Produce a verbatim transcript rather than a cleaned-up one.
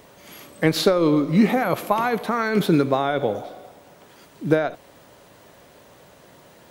And so you have five times in the Bible that